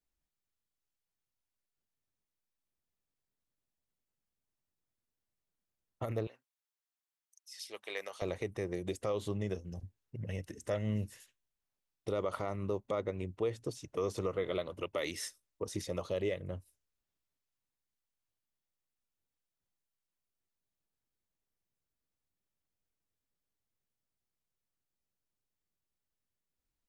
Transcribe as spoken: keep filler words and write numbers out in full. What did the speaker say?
Ándale. Eso es lo que le enoja a la gente de, de Estados Unidos, ¿no? Imagínate, están trabajando, pagan impuestos y todo se lo regalan a otro país. Pues sí se enojarían, ¿no?